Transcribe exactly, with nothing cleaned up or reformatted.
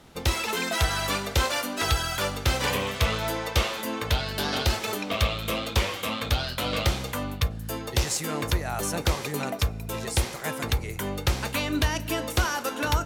Je suis rentré à cinq heures du mat. Je suis très fatigué. I came back at five o'clock.